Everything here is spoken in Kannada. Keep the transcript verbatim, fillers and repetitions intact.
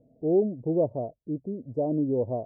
ಓಂ ಭುವಃ ಇತಿ ಜಾನುಯೋಃ